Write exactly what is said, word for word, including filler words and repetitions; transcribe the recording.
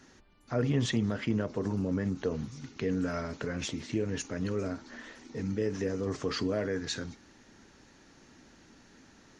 ¿Alguien se imagina por un momento que en la transición española, en vez de Adolfo Suárez de San